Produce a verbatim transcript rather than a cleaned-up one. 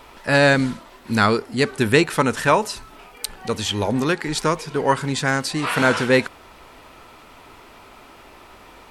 Um, nou, je hebt de Week van het Geld. Dat is landelijk, is dat, de organisatie. Vanuit de Week